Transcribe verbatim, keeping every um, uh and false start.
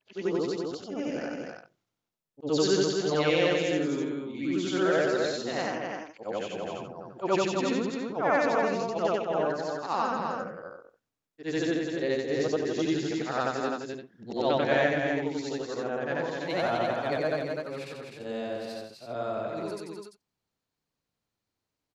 which was clear.总之，你必须是现要求，要求就要要要看。This is what Jesus has long back.